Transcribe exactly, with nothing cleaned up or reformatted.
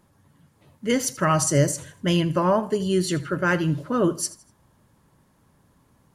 This process may involve the user providing quotes